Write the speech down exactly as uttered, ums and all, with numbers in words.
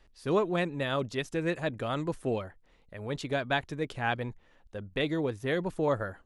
So it went now just as it had gone before, and when she got back to the cabin, the beggar was there before her.